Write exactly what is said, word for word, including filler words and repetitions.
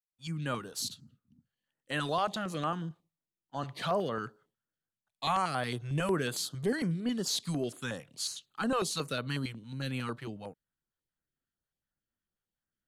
you noticed. And a lot of times when I'm on color, I notice very minuscule things. I notice stuff that maybe many other people won't.